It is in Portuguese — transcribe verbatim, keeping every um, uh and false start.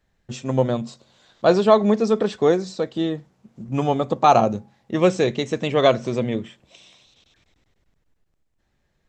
no momento. Mas eu jogo muitas outras coisas, só que no momento tô parado. E você, o que que você tem jogado com seus amigos?